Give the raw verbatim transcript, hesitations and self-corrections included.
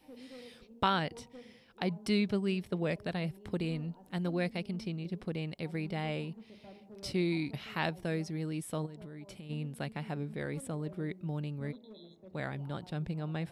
But I do believe the work that I have put in and the work I continue to put in every day to have those really solid routines. Like I have a very solid morning routine where I'm not jumping on my